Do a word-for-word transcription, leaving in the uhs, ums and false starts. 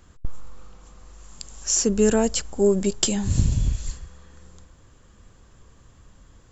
собирать кубики